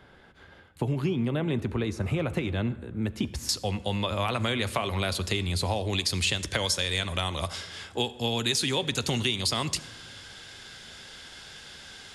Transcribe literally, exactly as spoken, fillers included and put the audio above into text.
För hon ringer nämligen till polisen hela tiden med tips om, om alla möjliga fall hon läser i tidningen, så har hon liksom känt på sig det ena och det andra. Och, och det är så jobbigt att hon ringer så antingen